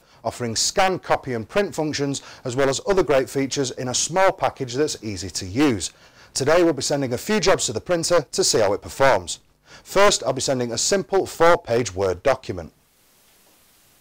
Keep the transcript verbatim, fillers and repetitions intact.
offering scan, copy and print functions as well as other great features in a small package that's easy to use. Today we'll be sending a few jobs to the printer to see how it performs. First, I'll be sending a simple four page Word document.